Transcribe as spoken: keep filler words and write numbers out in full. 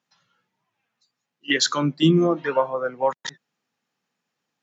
Y es continuo debajo del borde.